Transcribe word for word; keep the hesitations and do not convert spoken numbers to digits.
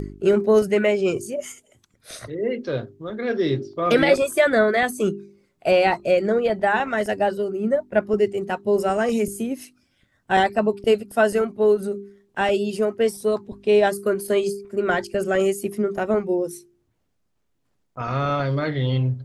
em um pouso de emergência. Eita, não acredito. Fala, emergência não, né? Assim, é, é, não ia dar mais a gasolina para poder tentar pousar lá em Recife. Aí acabou que teve que fazer um pouso aí em João Pessoa, porque as condições climáticas lá em Recife não estavam boas. Ah, imagino.